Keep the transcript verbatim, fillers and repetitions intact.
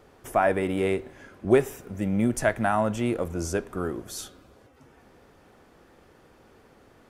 five eighty-eight with the new technology of the zip grooves.